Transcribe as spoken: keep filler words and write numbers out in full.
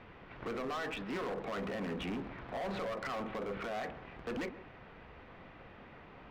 with a large zero-point energy also account for the fact that